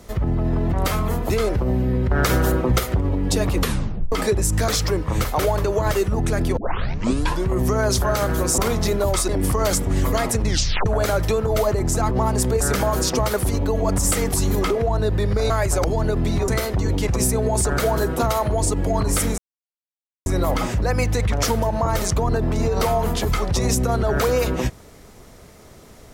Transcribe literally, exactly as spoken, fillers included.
Dean, check it. Look at this cash stream. I wonder why they look like your. The reverse rhymes on originals in first. Writing this shit when I don't know what exact mind is spacing out. Just trying to figure what to say to you. Don't wanna be made eyes, I wanna be your hand. You can listen once upon a time, once upon a season. Let me take you through my mind. It's gonna be a long trip. We're just on the way.